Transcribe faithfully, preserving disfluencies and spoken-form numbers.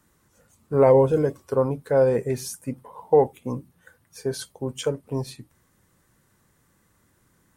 La voz electrónica de Steve Hawking se escucha al principio.